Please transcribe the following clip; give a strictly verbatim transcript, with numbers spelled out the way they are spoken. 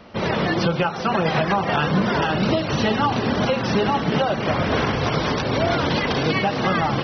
Ce garçon est vraiment un, un excellent, excellent pilote. Le quatre-vingts.